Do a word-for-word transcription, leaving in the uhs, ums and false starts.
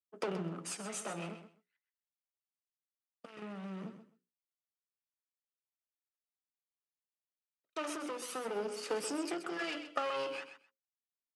ったりもしましたね。うん。そうそうです、そうです。そう、新宿いっぱい